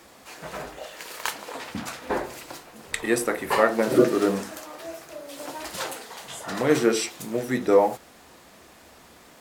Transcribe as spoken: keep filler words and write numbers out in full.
Jest taki fragment, w którym Mojżesz mówi do